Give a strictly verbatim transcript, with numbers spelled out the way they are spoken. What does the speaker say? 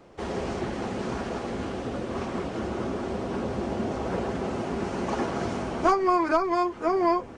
Tamam tamam tamam.